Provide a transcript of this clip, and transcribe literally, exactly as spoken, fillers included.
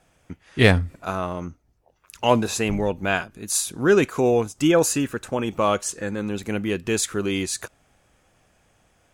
Yeah. Um, on the same world map. It's really cool. It's D L C for twenty bucks, and then there's going to be a disc release